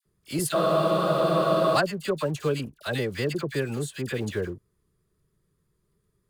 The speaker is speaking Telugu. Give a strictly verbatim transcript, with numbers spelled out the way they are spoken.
ఈ ఆదిత్య పంచోలి అనే వేదిక పేరును స్వీకరించాడు.